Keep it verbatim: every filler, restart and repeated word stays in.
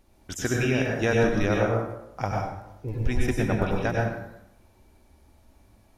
tercer día ya tuteaba a un príncipe napolitano.